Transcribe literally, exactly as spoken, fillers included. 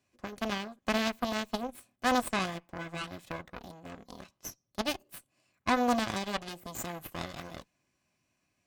på internet där era följare finns. Där ni svarar på varje fråga inom ert gebit. Om det nu är redovisningstjänster eller